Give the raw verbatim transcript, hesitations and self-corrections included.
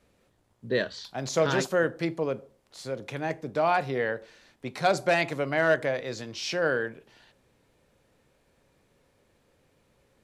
this. And so just I, for people that sort of connect the dot here, because Bank of America is insured,